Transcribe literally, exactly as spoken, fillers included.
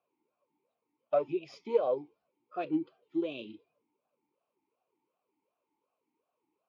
but he still couldn't flee.